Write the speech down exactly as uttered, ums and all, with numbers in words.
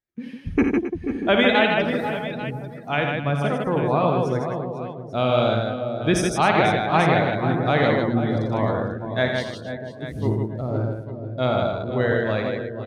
I mean, I, I mean, I mean, I, I, my setup for a while was like, uh, this is, I got, I got, I got really hard, actually, uh, uh, where like,